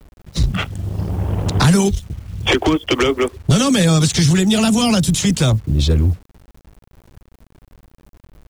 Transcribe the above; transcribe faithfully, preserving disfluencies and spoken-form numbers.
Allô? C'est quoi ce blog là? Non non mais euh, parce que je voulais venir la voir là tout de suite là. Il est jaloux.